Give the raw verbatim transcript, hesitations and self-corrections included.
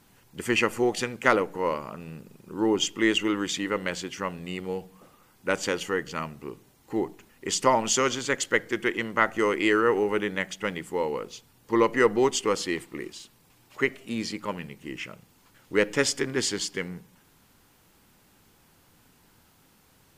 The Fisher folks in Calico and Rose Place will receive a message from NEMO that says, for example, quote, a storm surge is expected to impact your area over the next twenty-four hours. Pull up your boats to a safe place. Quick, easy communication. We are testing the system